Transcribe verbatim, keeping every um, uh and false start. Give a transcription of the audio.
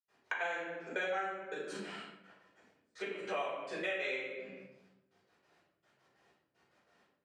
And then I'm TikTok today.